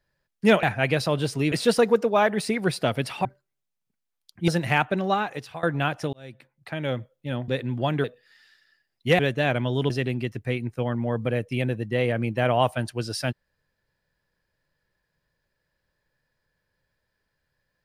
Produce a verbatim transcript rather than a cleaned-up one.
you know, I guess I'll just leave. It's just like with the wide receiver stuff. It's hard. It doesn't happen a lot. It's hard not to like kind of, you know, and wonder. Yeah, at that, I'm a little, they didn't get to Peyton Thorne more, but at the end of the day, I mean, that offense was essentially